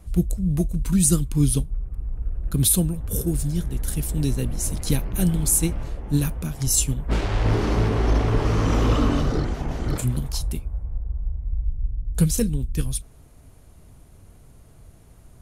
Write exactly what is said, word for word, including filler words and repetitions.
beaucoup, beaucoup plus imposant, comme semblant provenir des tréfonds des abysses et qui a annoncé l'apparition d'une entité, comme celle dont Terence